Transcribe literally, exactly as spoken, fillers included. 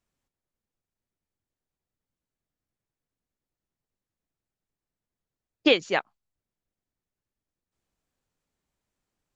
现象。